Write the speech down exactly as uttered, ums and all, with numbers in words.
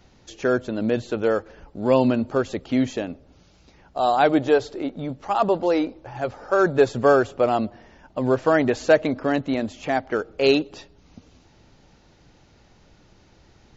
church in the midst of their Roman persecution. Uh, I would just, you probably have heard this verse, but I'm, I'm referring to Second Corinthians chapter eight.